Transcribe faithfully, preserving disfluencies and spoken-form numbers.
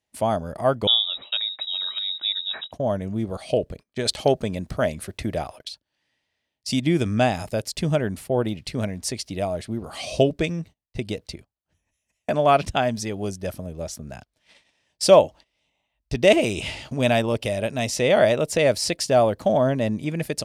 farmer. Our goal was corn, and we were hoping, just hoping and praying for two dollars. So you do the math, that's two hundred forty to two hundred sixty dollars we were hoping to get to. And a lot of times it was definitely less than that. So today, when I look at it and I say, all right, let's say I have six dollars corn, and even if it's